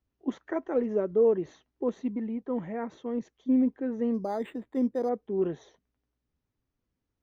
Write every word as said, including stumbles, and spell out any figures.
Os catalisadores possibilitam reações químicas em baixas temperaturas.